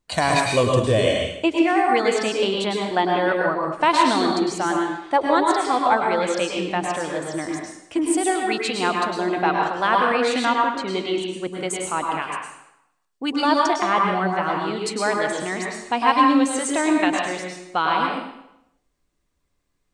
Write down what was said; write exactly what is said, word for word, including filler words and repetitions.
Cash flow today. If you're a real estate agent, lender, or professional in Tucson that wants to help our real estate investor listeners, consider reaching out to learn about collaboration opportunities with this podcast. We'd love to add more value to our listeners by having you assist our investors buy,